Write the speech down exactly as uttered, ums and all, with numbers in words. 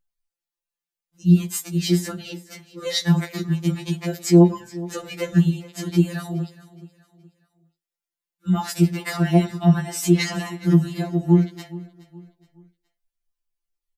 Die jetzige Sonett startet mit der Meditation sowie der Weg zu dir kommen. Machst dich bequem an einem sicheren, ruhigen Ort.